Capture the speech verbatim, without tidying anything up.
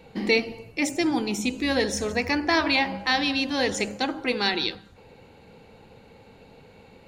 Este municipio del sur de Cantabria ha vivido del sector primario.